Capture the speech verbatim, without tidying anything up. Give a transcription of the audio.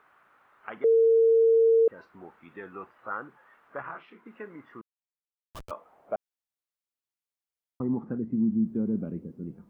اگر پادکست مفیده لطفاً به هر شکلی که میتونید های مختلفی وجود داره برای کسانی که